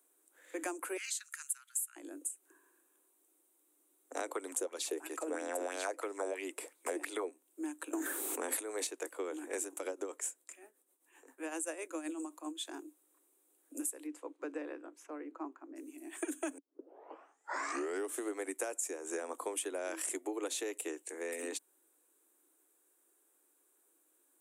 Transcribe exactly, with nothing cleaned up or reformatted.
וגם creation comes out of silence. הכל נמצא בשקט, הכל מהריק, מהכלום. מהכלום. מהכלום יש את הכל, איזה פרדוקס. כן, ואז האגו אין לו מקום שם. נסה לדפוק בדלת, I'm sorry, you can't come in here. יופי במדיטציה, זה המקום של החיבור לשקט, ויש